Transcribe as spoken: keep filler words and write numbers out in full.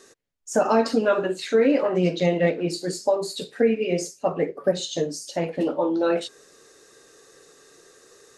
So item number three on the agenda is response to previous public questions taken on notice